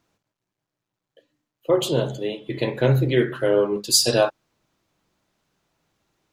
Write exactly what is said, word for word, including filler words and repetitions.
Fortunately, you can configure Chrome to set up